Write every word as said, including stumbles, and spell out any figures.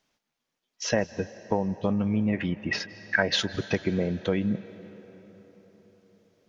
Sed ponton mi ne vidis, kaj subtegmentojn.